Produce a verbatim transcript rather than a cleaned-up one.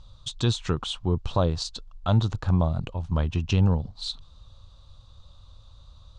districts were placed under the command of major generals.